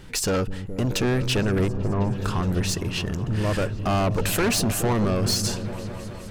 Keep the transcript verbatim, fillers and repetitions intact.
of intergenerational conversation. Love it. Uh, but first and foremost,